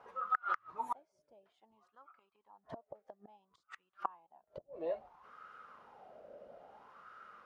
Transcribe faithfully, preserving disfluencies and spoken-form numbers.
This station is located on top of the Main Street Viaduct.